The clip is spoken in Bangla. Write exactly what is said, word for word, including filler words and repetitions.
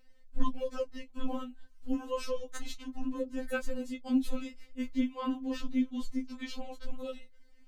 প্রত্নতাত্ত্বিক প্রমাণ ষোলশ খ্রিস্টপূর্বাব্দের কাছাকাছি অঞ্চলে একটি মানব বসতির অস্তিত্বকে সমর্থন করে।